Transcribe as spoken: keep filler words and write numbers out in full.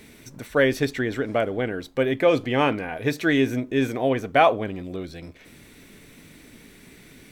the phrase history is written by the winners, but it goes beyond that. History isn't isn't always about winning and losing.